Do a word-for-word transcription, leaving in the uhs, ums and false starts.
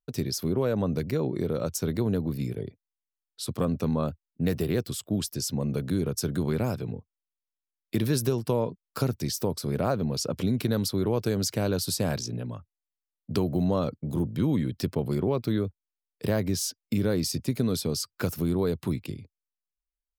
Moterys vairuoja mandagiau ir atsargiau negu vyrai. Suprantama, nederėtų skųstis mandagiu ir atsargiu vairavimu. Ir vis dėlto kartais toks vairavimas aplinkiniams vairuotojams kelia susierzinimą. Dauguma grubiųjų tipo vairuotojų regis yra įsitikinusios, kad vairuoja puikiai.